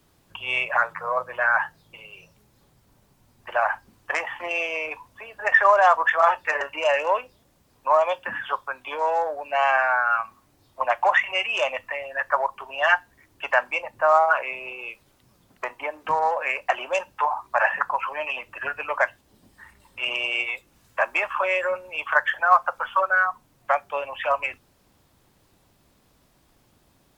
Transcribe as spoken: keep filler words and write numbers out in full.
que alrededor de las eh, de las trece, sí, trece horas aproximadamente del día de hoy, nuevamente se sorprendió una, una cocinería en, este, en esta oportunidad que también estaba eh, vendiendo eh, alimentos para ser consumidos en el interior del local. Eh, también fueron infraccionados estas personas, tanto denunciados